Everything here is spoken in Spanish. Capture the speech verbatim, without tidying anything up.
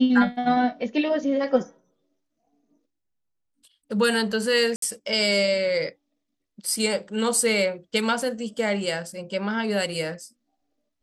no, es que luego sí se acostumbra. Bueno, entonces, eh, si, no sé, ¿qué más sentís que harías? ¿En qué más ayudarías?